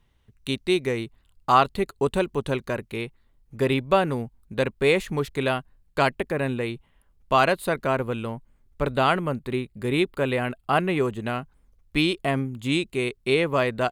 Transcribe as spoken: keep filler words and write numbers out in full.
ਕੀਤੀ ਗਈ ਆਰਥਿਕ ਉਥਲ ਪੁਥਲ ਕਰਕੇ ਗ਼ਰੀਬਾਂ ਨੂੰ ਦਰਪੇਸ਼ ਮੁਸ਼ਕਿਲਾਂ ਘੱਟ ਕਰਨ ਲਈ ਭਾਰਤ ਸਰਕਾਰ ਵੱਲੋਂ ਪ੍ਰਧਾਨ ਮੰਤਰੀ ਗ਼ਰੀਬ ਕਲਿਆਣ ਅੰਨ ਯੋਜਨਾ P M G K A Y the